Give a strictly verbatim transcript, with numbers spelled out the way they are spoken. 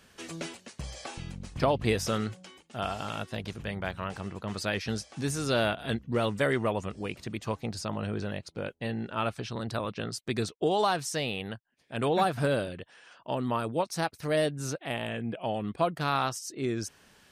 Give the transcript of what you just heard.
Joel Pearson, uh, thank you for being back on Uncomfortable Conversations. This is a, a rel- very relevant week to be talking to someone who is an expert in artificial intelligence, because all I've seen and all I've heard on my WhatsApp threads and on podcasts is